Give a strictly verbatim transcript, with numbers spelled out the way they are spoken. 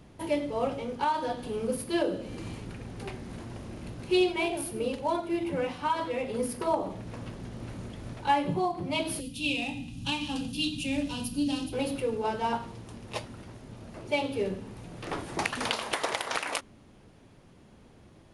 basketball and other things too. He makes me want to try harder in school. I hope next year I have a teacher as good as Mister Wada. Thank you.